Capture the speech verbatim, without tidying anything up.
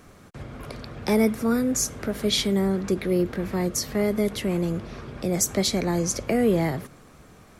An advanced professional degree provides further training in a specialized area.